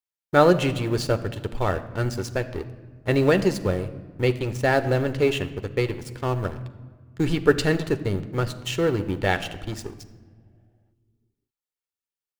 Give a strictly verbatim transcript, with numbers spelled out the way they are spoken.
Malagigi was suffered to depart unsuspected, and he went his way, making sad lamentation for the fate of his comrade, who he pretended to think must surely be dashed to pieces.